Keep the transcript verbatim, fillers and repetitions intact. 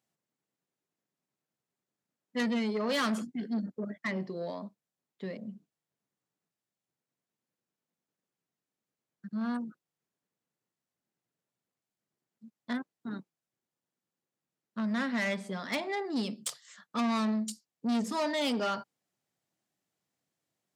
对对，有氧其实也不能做太多，对。啊。嗯嗯。啊，那还行。诶，那你，嗯，你做那个